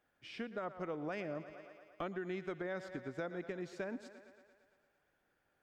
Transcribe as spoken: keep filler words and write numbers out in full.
should not put a lamp underneath a basket. Does that make any sense?